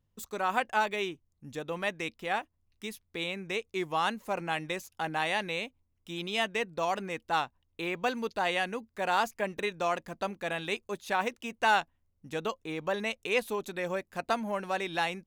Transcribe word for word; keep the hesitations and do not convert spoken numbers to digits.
ਮੁਸਕਰਾਹਟ ਆ ਗਈ ਜਦੋਂ ਮੈਂ ਦੇਖਿਆ ਕਿ ਸਪੇਨ ਦੇ ਇਵਾਨ ਫਰਨਾਂਡੀਜ਼ ਅਨਾਇਆ ਨੇ ਕੀਨੀਆ ਦੇ ਦੌੜ ਨੇਤਾ ਏਬਲ ਮੁਤਾਇਆ ਨੂੰ ਕਰਾਸ ਕੰਟਰੀ ਦੌੜ ਖ਼ਤਮ ਕਰਨ ਲਈ ਉਤਸ਼ਾਹਿਤ ਕੀਤਾ ਜਦੋਂ ਏਬਲ ਨੇ ਇਹ ਸੋਚਦੇ ਹੋਏ ਖ਼ਤਮ ਹੋਣ ਵਾਲੀ ਲਾਈਨ